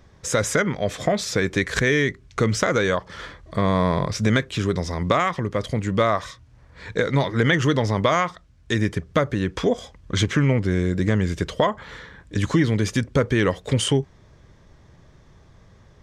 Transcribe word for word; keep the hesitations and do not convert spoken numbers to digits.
SACEM, en France, ça a été créé comme ça d'ailleurs. Euh, c'est des mecs qui jouaient dans un bar, le patron du bar... Euh, non, les mecs jouaient dans un bar et n'étaient pas payés pour. J'ai plus le nom des, des gars, mais ils étaient trois. Et du coup, ils ont décidé de pas payer leur conso.